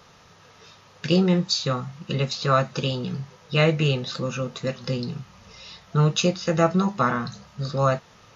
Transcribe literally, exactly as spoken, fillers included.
Примем все или все отринем, я обеим служу твердыням. Но учиться давно пора, злой